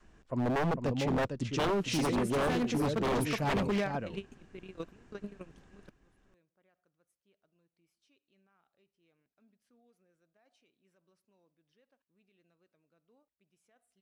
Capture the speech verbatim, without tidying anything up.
From the moment that she left the jail, she was aware she was being shadowed. двадцать одна тысяча, и на эти амбициозные задачи из областного бюджета выделено в этом году пятьдесят с